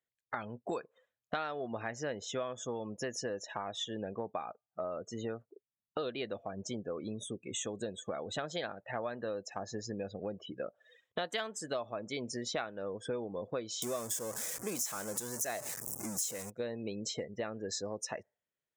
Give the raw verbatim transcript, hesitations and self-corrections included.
昂贵。当然我们还是很希望说我们这次的茶师能够把呃这些恶劣的环境的因素给修正出来。我相信啊，台湾的茶师是没有什么问题的。那这样子的环境之下呢，所以我们会希望说绿茶呢就是在雨前跟明前这样子的时候采